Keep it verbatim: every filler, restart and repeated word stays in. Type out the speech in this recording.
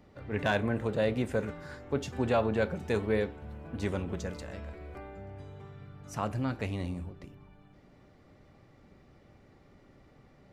Retirement हो जाएगी, फिर कुछ पूजा वूजा करते हुए जीवन गुजर जाएगा। साधना कहीं नहीं होती।